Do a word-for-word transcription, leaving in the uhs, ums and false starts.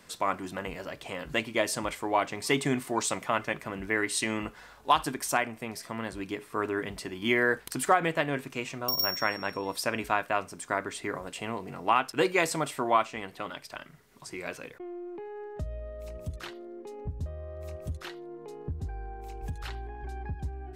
respond to as many as I can. Thank you guys so much for watching. Stay tuned for some content coming very soon. Lots of exciting things coming as we get further into the year. Subscribe and hit that notification bell as I'm trying to hit my goal of seventy-five thousand subscribers here on the channel. It'll mean a lot. So thank you guys so much for watching. Until next time, I'll see you guys later.